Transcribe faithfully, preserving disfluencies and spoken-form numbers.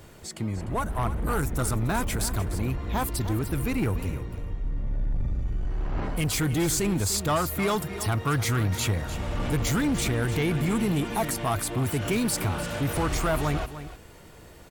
Community. What on earth does a mattress company have to do with the video game? Introducing the Starfield Temper Dream Chair. The Dream Chair debuted in the Xbox booth at Gamescom before traveling